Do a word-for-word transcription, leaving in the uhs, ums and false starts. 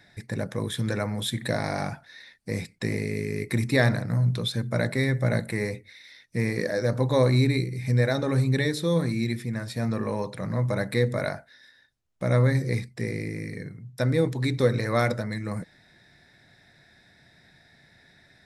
este, la producción de la música este, cristiana, ¿no? Entonces, ¿para qué? Para que eh, de a poco ir generando los ingresos e ir financiando lo otro, ¿no? ¿Para qué? Para, para ver, este, también un poquito elevar también los